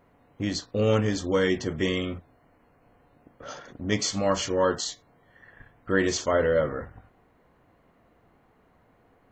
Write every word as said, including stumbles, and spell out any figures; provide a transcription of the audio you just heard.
He's on his way to being mixed martial arts greatest fighter ever.